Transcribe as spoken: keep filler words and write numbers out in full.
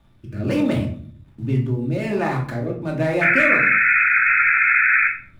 התעלם מהם, בדומה להכרות מדעי הטבע.